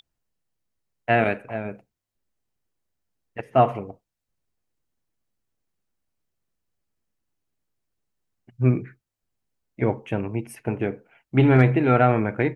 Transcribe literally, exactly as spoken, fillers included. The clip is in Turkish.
Evet, evet. Estağfurullah. Hı, yok canım, hiç sıkıntı yok. Bilmemek değil, öğrenmemek ayıp.